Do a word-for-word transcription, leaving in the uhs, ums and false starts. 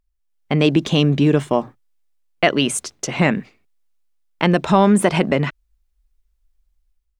and they became beautiful, at least to him. And the poems that had been